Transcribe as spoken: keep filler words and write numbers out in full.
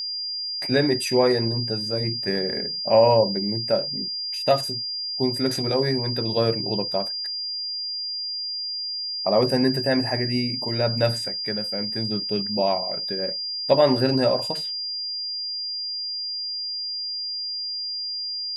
تلمت شويه ان انت ازاي ت... اه بان انت مش هتعرف تكون فليكسبل قوي وانت بتغير الاوضه بتاعتك. حلاوتها ان انت تعمل الحاجه دي كلها بنفسك كده، فاهم؟ تنزل تطبع ت... طبعا غير ان هي ارخص.